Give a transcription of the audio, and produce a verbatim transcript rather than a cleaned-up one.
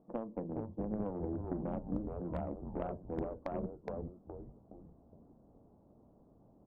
Companies generally do not utilize black face.